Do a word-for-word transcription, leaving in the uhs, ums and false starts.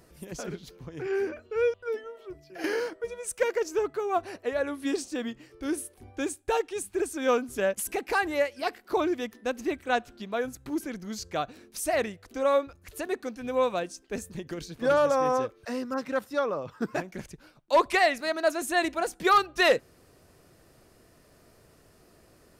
Ja się już boję. Będziemy skakać dookoła. Ej, ale uwierzcie mi, to jest, to jest takie stresujące. Skakanie jakkolwiek na dwie kratki, mając pół serduszka w serii, którą chcemy kontynuować. To jest najgorszy pomysł na świecie. Ej, Minecraft YOLO. Minecraft Okej, okay, zmieniamy nazwę serii po raz piąty.